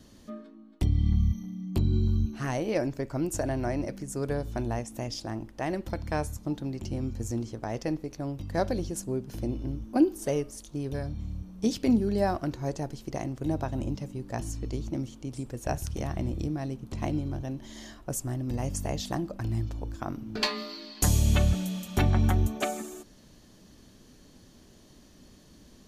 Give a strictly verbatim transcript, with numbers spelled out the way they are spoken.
Hi und willkommen zu einer neuen Episode von Lifestyle Schlank, deinem Podcast rund um die Themen persönliche Weiterentwicklung, körperliches Wohlbefinden und Selbstliebe. Ich bin Julia und heute habe ich wieder einen wunderbaren Interviewgast für dich, nämlich die liebe Saskia, eine ehemalige Teilnehmerin aus meinem Lifestyle Schlank Online-Programm.